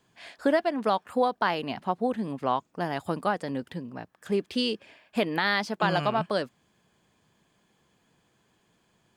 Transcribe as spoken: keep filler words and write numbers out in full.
คือถ้าเป็นวล็อกทั่วไปเนี่ยพอพูดถึงวล็อกหลายๆคนก็อาจจะนึกถึงแบบคลิปที่เห็นหน้าใช่ป่ะแล้วก็มาเปิด